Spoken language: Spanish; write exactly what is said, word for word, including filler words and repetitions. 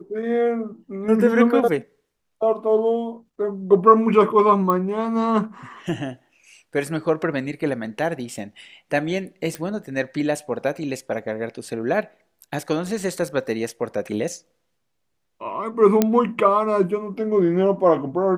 Bien, No te no me va a preocupes. dar todo. Tengo que comprar muchas cosas mañana. Pero es mejor prevenir que lamentar, dicen. También es bueno tener pilas portátiles para cargar tu celular. ¿Has conoces estas baterías portátiles? Ay, pero son muy caras. Yo no tengo dinero para comprar